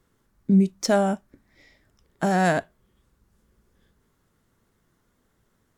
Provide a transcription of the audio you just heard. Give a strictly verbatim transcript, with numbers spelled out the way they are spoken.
Mütter äh,